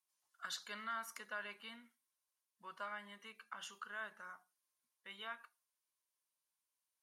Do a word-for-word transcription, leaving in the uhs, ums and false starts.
Azken nahasketarekin, bota gainetik azukrea eta pellak